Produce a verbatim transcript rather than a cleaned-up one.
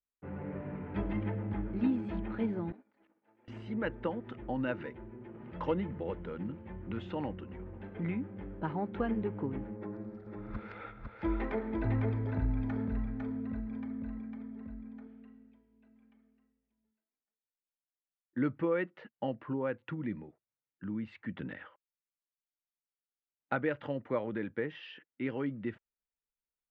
Lizy présente. Si ma tante en avait. Chronique bretonne de San Antonio. Lu par Antoine Decaune. Le poète emploie tous les mots. Louis Kutener. À Bertrand Poirot Delpech, héroïque défense.